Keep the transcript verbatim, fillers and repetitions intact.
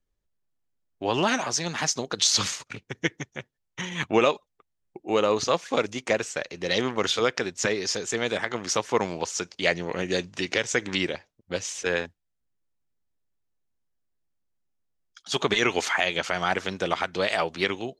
والله العظيم انا حاسس انه ممكن يصفر. ولو ولو صفر دي كارثه، ده لعيبه برشلونه كانت سي... س- سمعت الحكم بيصفر وما بصت يعني، يعني دي كارثه كبيره. بس آه، سوكا بيرغوا في حاجه، فاهم؟ عارف انت لو حد واقع وبيرغوا